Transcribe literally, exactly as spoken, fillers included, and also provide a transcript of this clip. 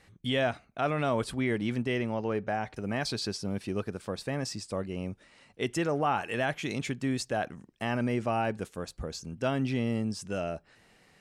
Yeah, I don't know. It's weird. Even dating all the way back to the Master System, if you look at the first Phantasy Star game, it did a lot. It actually introduced that anime vibe, the first-person dungeons, the